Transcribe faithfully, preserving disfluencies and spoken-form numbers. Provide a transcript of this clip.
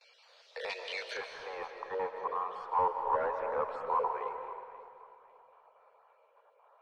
And you could see the thin plume of smoke rising up slowly.